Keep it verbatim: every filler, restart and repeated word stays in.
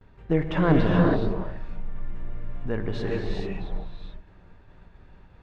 There are times in life that are disabled.